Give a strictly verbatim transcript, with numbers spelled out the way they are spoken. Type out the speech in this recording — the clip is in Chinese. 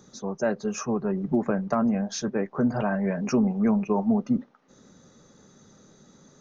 所在之处的一部分当年是被昆特兰原住民用作墓地。